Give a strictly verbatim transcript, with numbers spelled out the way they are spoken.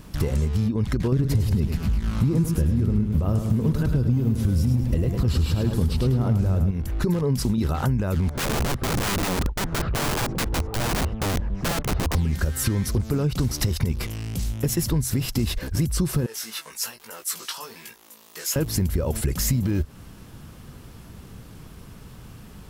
der Energie- und Gebäudetechnik. Wir installieren, warten und reparieren für Sie elektrische Schalt- und Steueranlagen, kümmern uns um Ihre Anlagen, Kommunikations- und Beleuchtungstechnik. Es ist uns wichtig, Sie zuverlässig und zeitnah zu betreuen. Deshalb sind wir auch flexibel